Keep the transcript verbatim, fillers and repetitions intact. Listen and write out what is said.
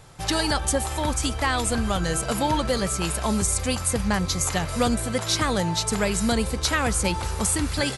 Join up to forty thousand runners of all abilities on the streets of Manchester. Run for the challenge to raise money for charity or simply